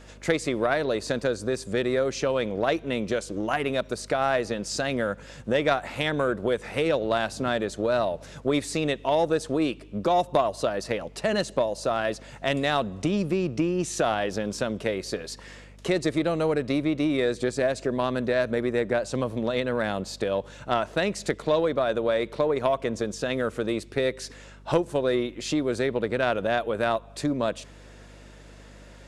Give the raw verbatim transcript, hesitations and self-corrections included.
Tracy Riley sent us this video showing lightning just lighting up the skies in Sanger. They got hammered with hail last night as well. We've seen it all this week. Golf ball size hail, tennis ball size, and now D V D size in some cases. Kids, if you don't know what a D V D is, just ask your mom and dad. Maybe they've got some of them laying around still. Uh, thanks to Chloe, by the way, Chloe Hawkins in Sanger for these pics. Hopefully she was able to get out of that without too much